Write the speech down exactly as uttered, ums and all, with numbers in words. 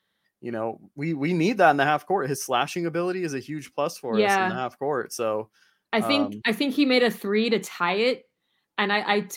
you know, we, we need that in the half court. His slashing ability is a huge plus for yeah. us in the half court. So I think, um, I think he made a three to tie it. And I, I